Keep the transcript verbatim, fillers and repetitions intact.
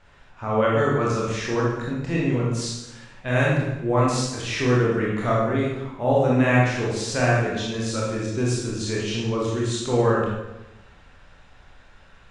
however, was of short continuance, and, once assured of recovery, all the natural savageness of his disposition was restored.